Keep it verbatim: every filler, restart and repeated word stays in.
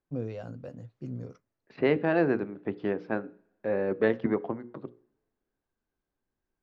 yani beni. Bilmiyorum. Şey falan dedim mi peki sen, e, belki bir komik bulur.